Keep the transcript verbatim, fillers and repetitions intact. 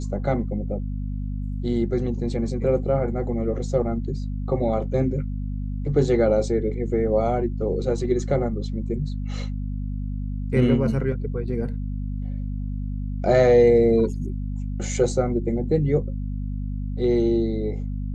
esta Cami como tal. Y pues mi intención es entrar a trabajar en alguno de los restaurantes como bartender, y pues llegar a ser el jefe de bar y todo, o sea, seguir escalando, ¿sí me entiendes? ¿Qué es lo más Mm, arriba que puedes llegar? eh, hasta donde tengo entendido, eh,